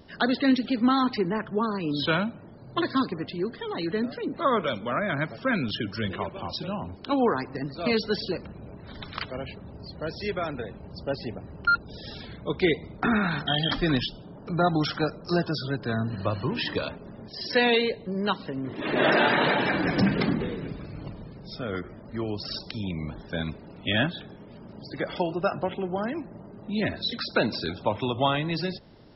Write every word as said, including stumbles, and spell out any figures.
I was going to give Martin that wine. So? Well, I can't give it to you, can I? You don't drink. Oh, don't worry. I have friends who drink. I'll pass it on. Oh, all right, then. Here's the slip. Хорошо. Спасибо, Andrei. Спасибо. Okay, I have finished. Babushka, let us return. Babushka? Say nothing. So, your scheme, then? Yes? To get hold of that bottle of wine? Yes. Expensive bottle of wine, is it?